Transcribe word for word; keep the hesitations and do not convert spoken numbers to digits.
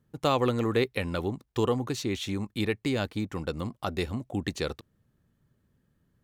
വിമാനത്താവളങ്ങളുടെ എണ്ണവും തുറമുഖശേഷിയും ഇരട്ടിയാക്കിയിട്ടുണ്ടെന്നും അദ്ദേഹം കൂട്ടിച്ചേർത്തു.